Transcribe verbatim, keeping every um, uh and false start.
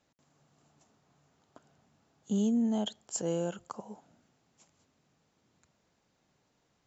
иннер циркл